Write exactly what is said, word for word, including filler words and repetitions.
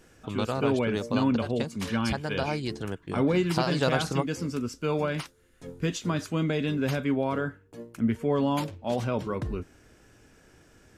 Bunları to a spillway that's known to hold some giant fish. I waded within casting distance of the spillway, pitched my swim bait into the heavy water, and before long, all hell broke loose.